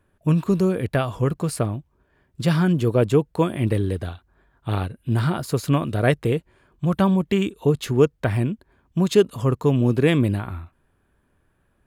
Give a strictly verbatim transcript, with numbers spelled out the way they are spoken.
ᱩᱱᱠᱩ ᱫᱚ ᱮᱴᱟᱜ ᱦᱚᱲᱠᱚ ᱥᱟᱣ ᱡᱟᱦᱟᱱ ᱡᱳᱜᱟᱡᱳᱜᱽ ᱠᱚ ᱮᱸᱰᱮᱞ ᱞᱮᱫᱟ ᱟᱨ ᱱᱟᱦᱟᱜ ᱥᱚᱥᱱᱚᱜ ᱫᱟᱨᱟᱭᱛᱮ ᱢᱚᱴᱟᱢᱚᱴᱤ ᱚᱪᱷᱩᱣᱟᱹᱛ ᱛᱟᱦᱮᱱ ᱢᱩᱪᱟᱹᱫ ᱦᱚᱲᱠᱚ ᱢᱩᱫᱽᱨᱮ ᱢᱮᱱᱟᱜᱼᱟ ᱾